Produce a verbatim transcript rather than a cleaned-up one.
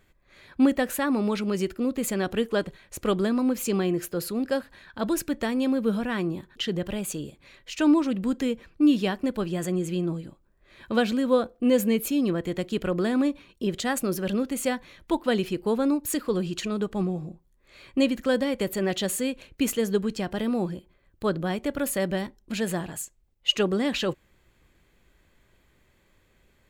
Ми так само можемо зіткнутися, наприклад, з проблемами в сімейних стосунках або з питаннями вигорання чи депресії, що можуть бути ніяк не пов'язані з війною. Важливо не знецінювати такі проблеми і вчасно звернутися по кваліфіковану психологічну допомогу. Не відкладайте це на часи після здобуття перемоги. Подбайте про себе вже зараз. Щоб легше